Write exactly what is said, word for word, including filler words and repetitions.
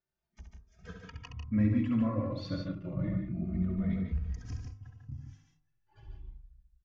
"Maybe tomorrow," said the boy, moving away.